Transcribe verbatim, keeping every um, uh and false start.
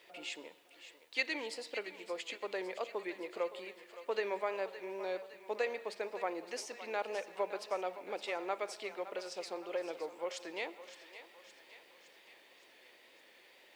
w piśmie. Kiedy minister sprawiedliwości podejmie odpowiednie kroki, podejmowane, podejmie postępowanie dyscyplinarne wobec pana Macieja Nawackiego, prezesa Sądu Rejonowego w Olsztynie?